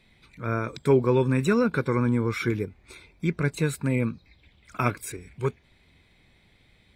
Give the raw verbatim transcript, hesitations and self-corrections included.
то уголовное дело, которое на него шили, и протестные акции. Вот